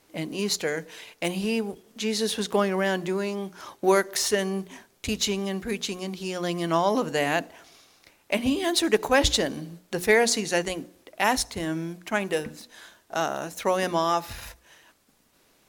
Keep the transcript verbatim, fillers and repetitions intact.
and Easter, and he, Jesus was going around doing works and teaching and preaching and healing and all of that. And he answered a question. The Pharisees, I think, asked him, trying to uh, throw him off